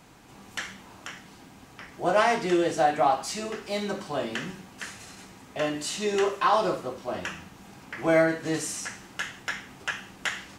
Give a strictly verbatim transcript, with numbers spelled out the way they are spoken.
What I do is I draw two in the plane and two out of the plane, where this